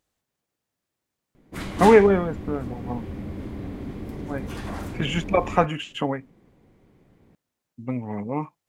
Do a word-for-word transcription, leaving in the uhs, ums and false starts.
Ah ouais, ouais, ouais, c'est vrai, bon, voilà. Ouais. C'est juste la traduction, oui. Donc voilà.